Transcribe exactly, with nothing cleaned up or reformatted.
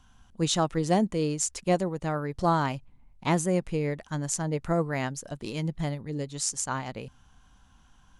We shall present these, together with our reply, as they appeared on the Sunday programs of the Independent Religious Society.